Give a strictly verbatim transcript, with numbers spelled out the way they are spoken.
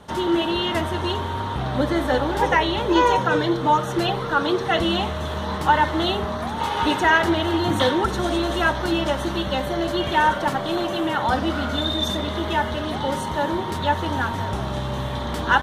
कि मेरी ये रेसिपी मुझे ज़रूर बताइए, नीचे कमेंट बॉक्स में कमेंट करिए और अपने विचार मेरे लिए ज़रूर छोड़िए कि आपको ये रेसिपी कैसे लगी। क्या आप चाहते हैं कि मैं और भी वीडियोज़ इस तरीके की आपके लिए पोस्ट करूँ या फिर ना करूँ।